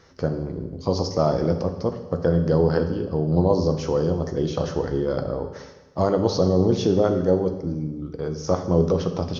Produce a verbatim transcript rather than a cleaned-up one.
كان مخصص لعائلات اكتر، فكان الجو هادي او منظم شويه، ما تلاقيش عشوائيه او اه انا بص انا ما بعملش بقى الجو الزحمه والدوشه بتاعت